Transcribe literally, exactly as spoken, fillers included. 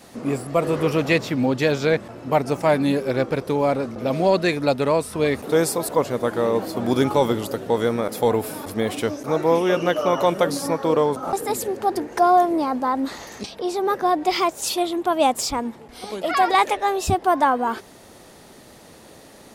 Jest bardzo dużo dzieci, młodzieży, bardzo fajny repertuar dla młodych, dla dorosłych. To jest odskocznia taka od budynkowych, że tak powiem, tworów w mieście. No bo jednak no, kontakt z naturą. Jesteśmy pod gołym niebem i że mogę oddychać świeżym powietrzem. I to dlatego mi się podoba.